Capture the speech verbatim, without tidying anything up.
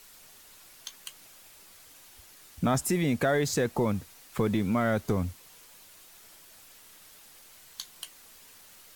Na Stephen carry second for the marathon.